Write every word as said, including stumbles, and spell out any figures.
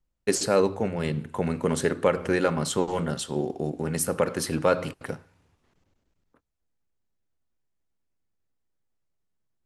Interesado como en, como en conocer parte del Amazonas o, o- o en esta parte selvática.